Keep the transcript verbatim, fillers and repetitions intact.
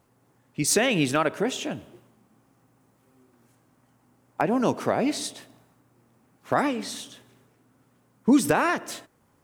He's saying he's not a Christian. I don't know Christ. Christ? Who's that?